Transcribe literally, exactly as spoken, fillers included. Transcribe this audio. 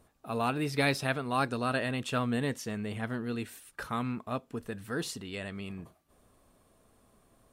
A lot of these guys haven't logged a lot of N H L minutes, and they haven't really f- come up with adversity yet. I mean,